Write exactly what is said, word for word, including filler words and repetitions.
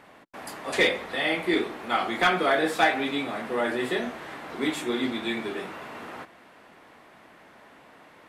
Okay, thank you. Now we come to either sight reading or improvisation. Which will you be doing today?